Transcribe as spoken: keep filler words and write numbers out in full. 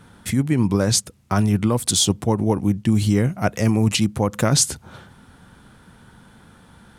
If you've been blessed and you'd love to support what we do here at M O G Podcast,